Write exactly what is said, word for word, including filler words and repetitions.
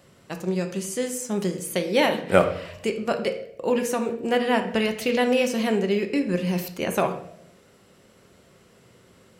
att de gör precis som vi säger. Ja. Det, det, och liksom, när det där börjar trilla ner så händer det ju urhäftiga saker.